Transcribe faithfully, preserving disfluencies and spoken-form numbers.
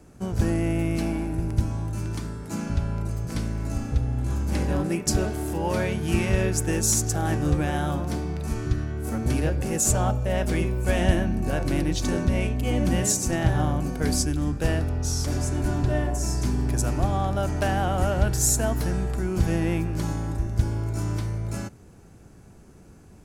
It only took four years this time around for me to piss off every friend I've managed to make in this town. Personal best, personal best, cause I'm all about self-improving.